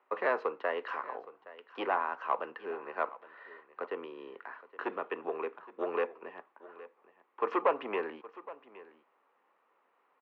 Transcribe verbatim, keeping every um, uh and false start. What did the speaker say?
ก็แค่สนใจข่าวกีฬาข่าวบันเทิงนะครับก็จะมีขึ้นมาเป็นวงเล็บวงเล็บนะฮะผลฟุตบอลพรีเมียร์ลีก